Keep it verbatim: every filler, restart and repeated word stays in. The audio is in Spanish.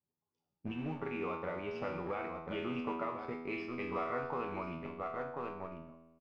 Ningún río atraviesa el lugar y el único cauce es el Barranco del Molino.